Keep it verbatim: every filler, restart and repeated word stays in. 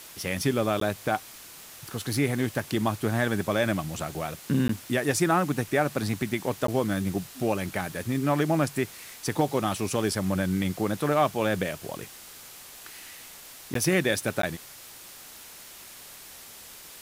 sen sillä lailla, että koska siihen yhtäkkiä mahtui ihan helvetin paljon enemmän musaa kuin L P. Mm. Ja, ja siinä aina kun tehtiin L P, niin siinä piti ottaa huomioon niin kuin puolen käänteet. Niin ne oli monesti, se kokonaisuus oli semmoinen, niin kuin, että oli A-puoli ja B-puoli. Ja C D:stä tätä ei